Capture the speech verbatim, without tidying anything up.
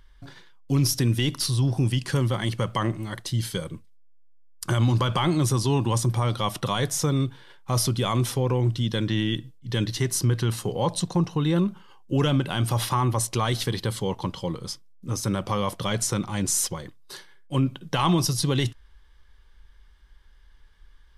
uns den Weg zu suchen, wie können wir eigentlich bei Banken aktiv werden. Ähm, und bei Banken ist ja so, du hast in Paragraph dreizehn, hast du die Anforderung, die Ident- Identitätsmittel vor Ort zu kontrollieren oder mit einem Verfahren, was gleichwertig der Vorortkontrolle ist. Das ist dann der Paragraph dreizehn Punkt eins Punkt zwei. Und da haben wir uns jetzt überlegt,